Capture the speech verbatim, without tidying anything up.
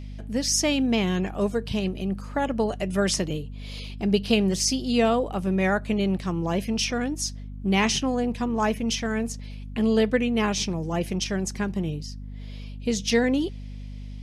This same man overcame incredible adversity and became the C E O of American Income Life Insurance, National Income Life Insurance, and Liberty National Life Insurance Companies. His journey